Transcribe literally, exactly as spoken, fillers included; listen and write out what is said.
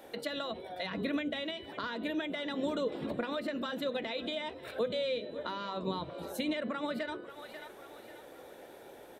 చర్చల్లో అగ్రిమెంట్ అయినాయి. ఆ అగ్రిమెంట్ అయిన మూడు ప్రమోషన్ పాలసీ, ఒకటి ఐటీఐ, ఒకటి సీనియర్ ప్రమోషన్,